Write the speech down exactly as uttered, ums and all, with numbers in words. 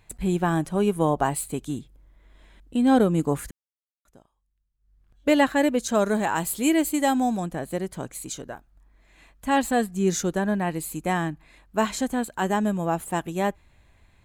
پیوندهای وابستگی. اینا رو میگفت. بالاخره به چهارراه اصلی رسیدم و منتظر تاکسی شدم. ترس از دیر شدن و نرسیدن، وحشت از عدم موفقیت